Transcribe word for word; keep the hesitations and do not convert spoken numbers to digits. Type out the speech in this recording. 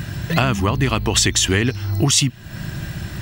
à avoir des rapports sexuels aussi